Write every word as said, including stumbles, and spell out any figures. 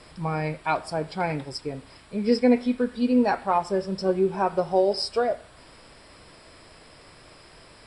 my outside triangle skin. And you're just going to keep repeating that process until you have the whole strip.